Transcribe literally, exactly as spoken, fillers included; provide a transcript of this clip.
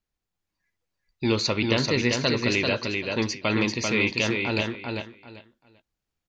Los habitantes de esta localidad principalmente se dedican a la agricultura.